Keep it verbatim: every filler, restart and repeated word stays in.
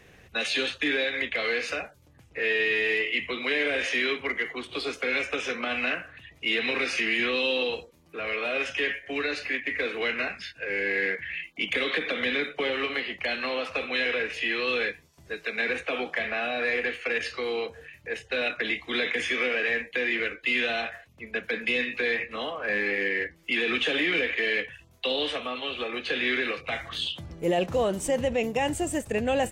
nació esta idea en mi cabeza eh, y pues muy agradecido porque justo se estrena esta semana y hemos recibido, la verdad es que puras críticas buenas eh, y creo que también el pueblo mexicano va a estar muy agradecido de, de tener esta bocanada de aire fresco, esta película que es irreverente, divertida, independiente, ¿no? Eh, y de lucha libre, que todos amamos la lucha libre y los tacos. El Halcón, Sed de Venganza, se estrenó la